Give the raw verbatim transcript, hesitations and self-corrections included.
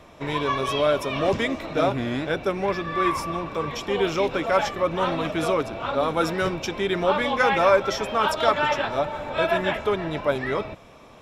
В мире называется моббинг, да, uh-huh. это может быть, ну, там, четыре желтые карточки в одном эпизоде, да, возьмем четыре моббинга, да, это шестнадцать карточек, да, это никто не поймет.